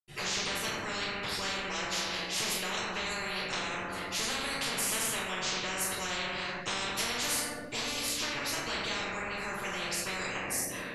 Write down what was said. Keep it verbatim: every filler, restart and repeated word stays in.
She doesn't really play much. She's not very, um, she's not very consistent when she does play. Um, and it just, it straight up said, like, yeah, I'm bringing her for the experience.